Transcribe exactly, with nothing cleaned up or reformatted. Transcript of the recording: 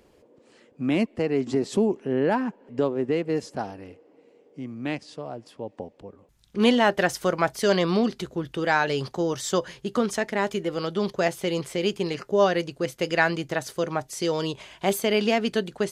Mettere Gesù là dove deve stare, in mezzo al suo popolo. Nella trasformazione multiculturale in corso, i consacrati devono dunque essere inseriti nel cuore di queste grandi trasformazioni, essere lievito di questa